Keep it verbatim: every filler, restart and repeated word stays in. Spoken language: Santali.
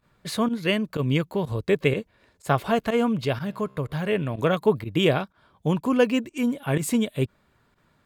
ᱥᱚᱱ ᱨᱮᱱ ᱠᱟᱹᱢᱤᱭᱟᱹ ᱠᱚ ᱦᱚᱛᱮᱛᱮ ᱥᱟᱯᱷᱟᱭ ᱛᱟᱭᱚᱢ ᱡᱟᱦᱟᱸᱭ ᱠᱚ ᱴᱚᱴᱷᱟ ᱨᱮ ᱱᱚᱝᱨᱟ ᱠᱚ ᱜᱤᱰᱤᱭᱟ ᱩᱱᱠᱩ ᱞᱟᱹᱜᱤᱫ ᱤᱧ ᱟᱹᱲᱤᱥᱤᱧ ᱟᱹᱭᱠᱟᱹᱣᱟ ᱾